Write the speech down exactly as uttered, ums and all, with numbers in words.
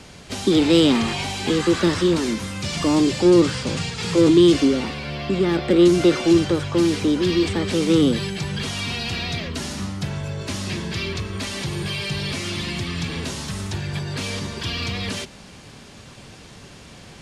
Idea, educación, concursos, comedia y aprende juntos con Civilis H D.